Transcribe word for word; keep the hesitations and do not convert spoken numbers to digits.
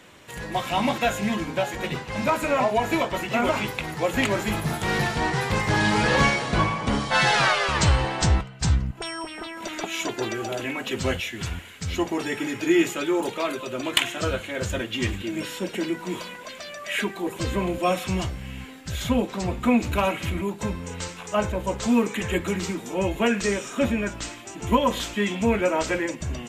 مخامخ داسې نیولو نو داسې تلې همداسې او ورځئ ورپسې کې ورځئ ورځئ ورځئ شکر دی ظالمه چې بچ شوې شکر دی که درې څلورو کالو ته د مکې سره د خیره سره جیل کې وي څه چلو کړو شکر خو زه مو باسمه څو کومه کوم کار شروع کړو هلته په کور کې جګړې دي غوغل دی ښځې نه دوست دی موله راغلی یم